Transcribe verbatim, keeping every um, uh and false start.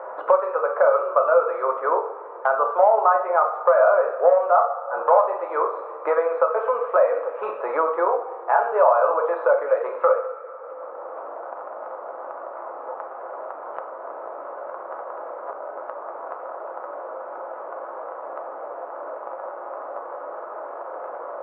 It's put into the cone below the U-tube, and the small lighting up sprayer is warmed up and brought into use, giving sufficient flame to heat the U-tube and the oil which is circulating through it.